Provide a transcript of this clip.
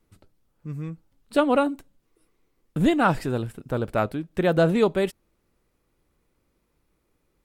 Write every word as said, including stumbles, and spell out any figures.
Τζα Μοράντ δεν άρχισε τα λεπτά του. τριάντα δύο πέρυσι.